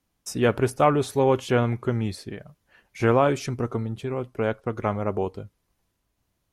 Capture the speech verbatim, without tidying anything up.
Я предоставлю слово членам Комиссии, желающим прокомментировать проект программы работы.